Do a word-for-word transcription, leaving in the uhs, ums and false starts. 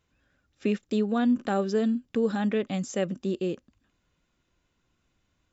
fifty one thousand two hundred and seventy eight